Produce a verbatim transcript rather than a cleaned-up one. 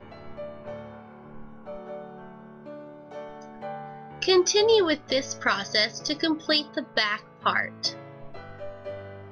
Continue with this process to complete the back part.